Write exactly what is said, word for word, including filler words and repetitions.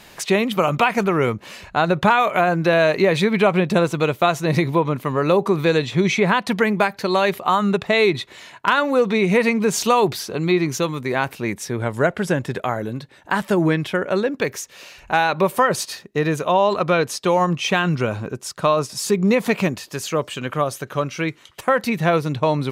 exchange, but I'm back in the room. And the power, and uh, yeah, she'll be dropping in to tell us about a fascinating woman from her local village who she had to bring back to life on the page. And we'll be hitting the slopes and meeting some of the athletes who have represented Ireland at the Winter Olympics. Uh, but first, it is all about Storm Chandra. It's caused significant disruption across the country. thirty thousand homes